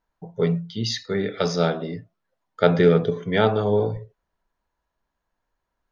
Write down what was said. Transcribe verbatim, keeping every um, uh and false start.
понтійської Азалії, кадила духмяного